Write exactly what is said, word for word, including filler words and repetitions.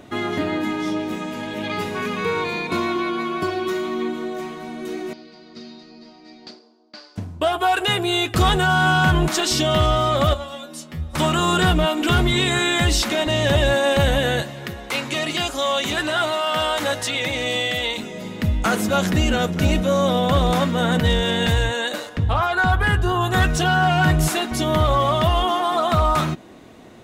باور نمی کنم چشات غرور من رو میشکنه، این گریه های لعنتی از وقتی رفتی با منه. حالا بدون تکس تو